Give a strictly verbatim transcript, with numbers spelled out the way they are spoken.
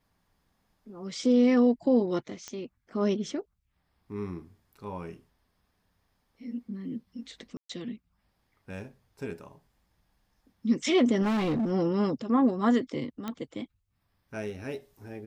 教えをこう私、可愛いでしょ？うん、かわいい。え、なにちょっと気持ち悪い。え、照れた？いや、照れてないよ。もう、もう、卵混ぜて、待ってて。はいはい。早く